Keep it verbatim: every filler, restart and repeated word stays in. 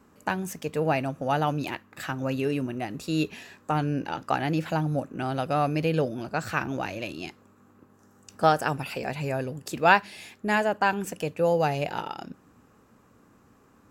ตั้งสเกจไว้เนาะเพราะว่าเรามีอัดค้างไว้เยอะอยู่เหมือนกันที่ตอนก่อนหน้านี้พลังหมดเนาะแล้วก็ไม่ได้ลงแล้วก็ค้างไว้อะไรเงี้ยก็จะเอามาทยอยทยอยลงคิดว่าน่าจะตั้งสเกจไว้